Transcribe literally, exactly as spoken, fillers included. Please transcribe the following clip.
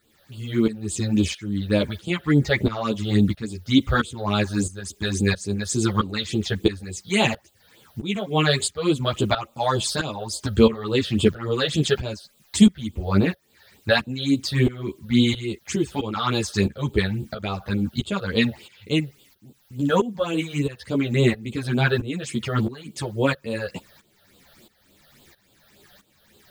view in this industry that we can't bring technology in because it depersonalizes this business and this is a relationship business, yet we don't want to expose much about ourselves to build a relationship. And a relationship has two people in it that need to be truthful and honest and open about them, each other. And and nobody that's coming in, because they're not in the industry, can relate to what uh,